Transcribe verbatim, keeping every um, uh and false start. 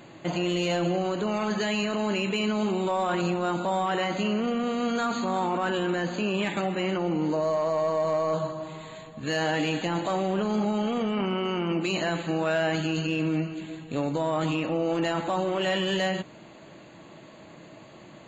اليهود عزير ابن الله وقالت النصارى المسيح ابن الله ذلك قولهم بأفواههم يضاهئون قول الذين